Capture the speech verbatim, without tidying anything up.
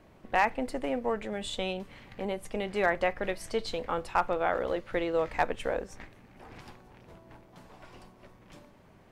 back into the embroidery machine, and it's going to do our decorative stitching on top of our really pretty little cabbage rose.